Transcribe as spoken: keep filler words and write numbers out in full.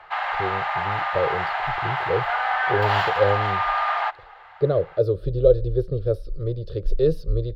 wie bei uns üblich. Und ähm, genau, also für die Leute, die wissen nicht, was Meditrix ist, Meditrix